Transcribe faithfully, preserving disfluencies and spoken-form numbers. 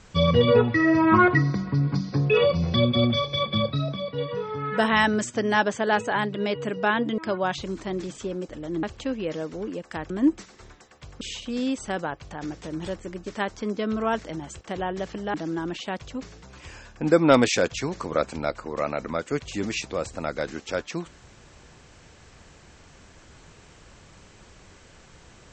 በ25 እና በ31 ሜትር ባንድ ከዋሽንግተን ዲሲ የሚጥለንላችሁ የረቡዕ የካቲት ሰባት ዓመተ ምህረት ዝግጅታችን ጀምሯል። ጤና ይስተላለፍላ እንደምናመሻችሁ እንደምናመሻችሁ ክቡራትና ክቡራን አድማጮች የምሽቱ አስተናጋጆቻችሁ